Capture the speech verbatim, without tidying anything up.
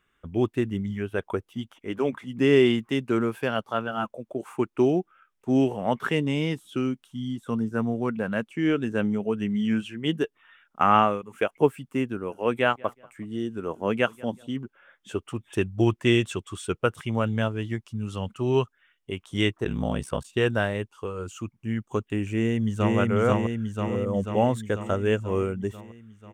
beauté des milieux aquatiques et donc l'idée a été de le faire à travers un concours photo pour entraîner ceux qui sont des amoureux de la nature, des amoureux des milieux humides, à, heu, nous faire profiter de leur regard particulier, de leur regard sensible sur toute cette beauté, sur tout ce patrimoine merveilleux qui nous entoure et qui est tellement essentiel à être, heu, soutenu, protégé, mis en valeur. Heu, on pense qu'à travers, heu, des